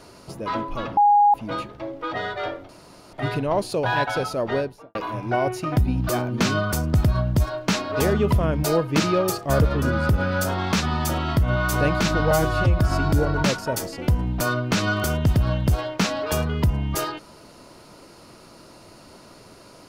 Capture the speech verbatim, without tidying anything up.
that we publish in the future. You can also access our website at law t v dot me. There you'll find more videos, articles, and thank you for watching. See you on the next episode.